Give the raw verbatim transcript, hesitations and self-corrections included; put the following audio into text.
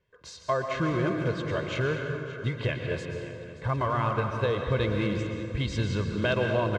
our true infrastructure. You can't just come around and say putting these pieces of metal on the